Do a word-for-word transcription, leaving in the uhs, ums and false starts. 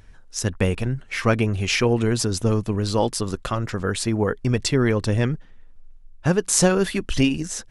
said Bacon, shrugging his shoulders as though the results of the controversy were immaterial to him. "Have it so, if you please.